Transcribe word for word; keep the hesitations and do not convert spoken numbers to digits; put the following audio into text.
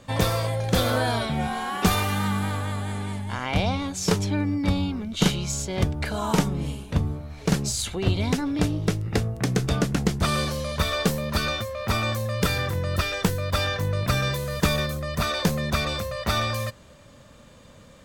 I asked her name and she said, call me sweet enemy.